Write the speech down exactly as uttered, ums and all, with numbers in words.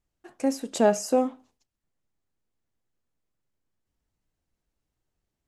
Che è successo?